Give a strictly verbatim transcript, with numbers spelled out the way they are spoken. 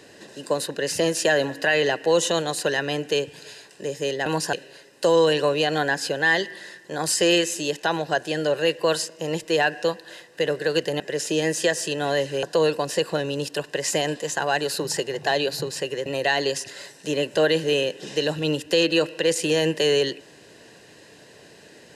y con su presencia demostrar el apoyo, no solamente desde la, todo el gobierno nacional. No sé si estamos batiendo récords en este acto, pero creo que tener presidencia, sino desde todo el Consejo de Ministros presentes, a varios subsecretarios, subsecretarios generales, directores de, de los ministerios, presidente del